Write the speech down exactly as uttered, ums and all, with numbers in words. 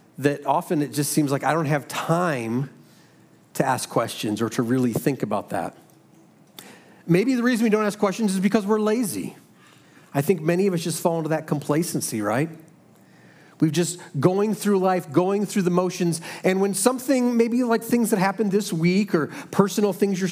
that often it just seems like I don't have time to ask questions or to really think about that. Maybe the reason we don't ask questions is because we're lazy. I think many of us just fall into that complacency, right? We've just going through life, going through the motions, and when something, maybe like things that happened this week or personal things you're